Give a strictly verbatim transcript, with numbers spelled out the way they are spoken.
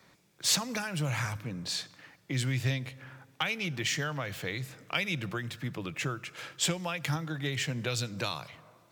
Sometimes what happens is we think, I need to share my faith. I need to bring to people to church so my congregation doesn't die.